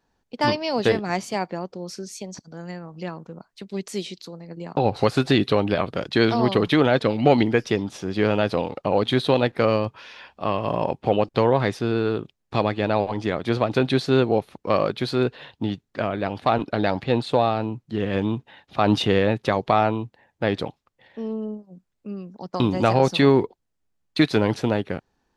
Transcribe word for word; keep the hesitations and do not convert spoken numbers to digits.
意大利嗯，面我觉得对。马来西亚比较多是现成的那种料，对吧？就不会自己去做那个料。哦，我是自己做料的，就是我就哦，就那种莫名的坚持，就是那种呃，我就做那个呃 Pomodoro 还是 Parmigiana 忘记了，就是反正就是我呃就是你呃两番呃两片蒜盐番茄搅拌那一种，嗯嗯，我懂你嗯，然在讲什么。后就就只能吃那个，